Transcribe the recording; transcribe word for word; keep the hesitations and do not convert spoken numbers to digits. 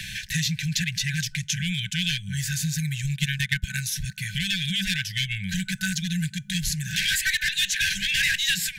대신 경찰인 제가 죽겠죠. 그럼 어쩌자고. 의사 선생님이 용기를 내길 바란 수밖에요. 그러다가 의사를 죽여보면 그렇게 따지고 들면 끝도 없습니다. 내가 사겠다는 건 지금 그런 말이 아니지 않습니까?